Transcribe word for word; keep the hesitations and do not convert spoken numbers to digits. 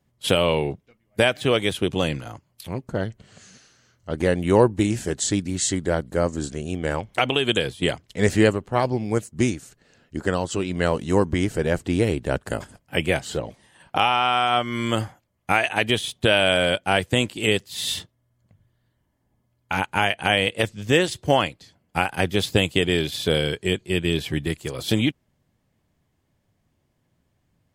So that's who I guess we blame now. Okay. Again, your beef at c d c dot gov is the email. I believe it is, yeah. And if you have a problem with beef, you can also email yourbeef at f d a dot gov. I guess so. Um, I, I just, uh, I think it's, I, I, I at this point, I, I just think it is, uh, it, it is ridiculous. And you.